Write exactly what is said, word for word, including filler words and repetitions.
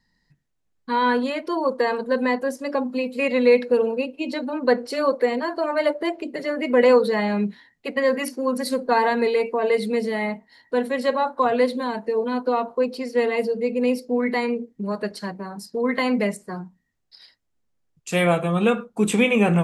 हाँ, ये तो होता है। मतलब मैं तो इसमें कंप्लीटली रिलेट करूंगी कि जब हम बच्चे होते हैं ना, तो हमें लगता है कितने जल्दी बड़े हो जाएं हम, कितने जल्दी स्कूल से छुटकारा मिले, कॉलेज में जाएं। पर फिर जब आप कॉलेज में आते हो ना, तो आपको एक चीज रियलाइज होती है कि नहीं, स्कूल टाइम बहुत अच्छा था, स्कूल टाइम बेस्ट था। सही बात है, मतलब कुछ भी नहीं करना